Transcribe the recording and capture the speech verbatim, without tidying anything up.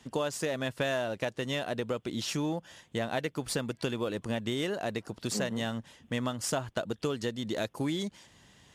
Kuasa M F L katanya ada beberapa isu yang ada keputusan betul dibuat oleh pengadil, ada keputusan hmm. yang memang sah tak betul jadi diakui.